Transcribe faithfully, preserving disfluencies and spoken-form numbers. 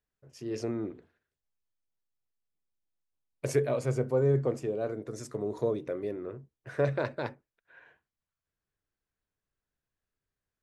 Sí, es un... se- O sea, se puede considerar entonces como un hobby también, ¿no?